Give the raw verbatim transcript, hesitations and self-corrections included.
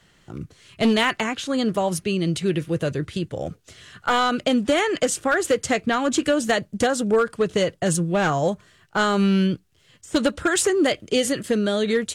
And that actually involves being intuitive with other people. Um, and then as far as the technology goes, that does work with it as well. Um, so the person that isn't familiar